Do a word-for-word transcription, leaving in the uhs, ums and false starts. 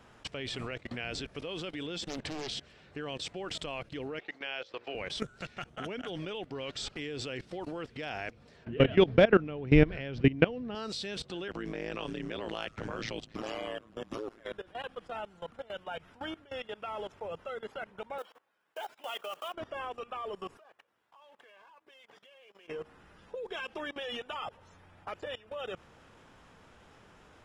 face and recognize it. For those of you listening to us here on Sports Talk, you'll recognize the voice. Wendell Middlebrooks is a Fort Worth guy, yeah. but you'll better know him as the no-nonsense delivery man on the Miller Lite commercials. Man, the advertisers are paying like three million dollars for a thirty-second commercial. That's like one hundred thousand dollars a second. I don't care how big the game is. Who got three million dollars? I tell you what, if